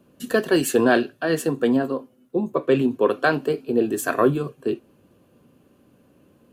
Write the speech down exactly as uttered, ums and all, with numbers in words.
La música tradicional ha desempeñado un papel importante en el desarrollo de